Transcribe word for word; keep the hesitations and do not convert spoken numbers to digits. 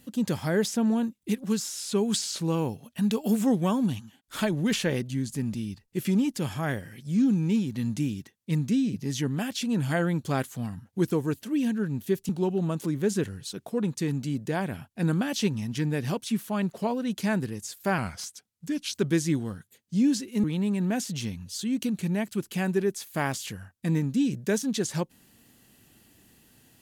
Looking to hire someone, it was so slow and overwhelming. I wish I had used Indeed. If you need to hire, you need Indeed. Indeed is your matching and hiring platform with over three hundred fifty global monthly visitors, according to Indeed data, and a matching engine that helps you find quality candidates fast. Ditch the busy work. Use screening and messaging so you can connect with candidates faster. And Indeed doesn't just help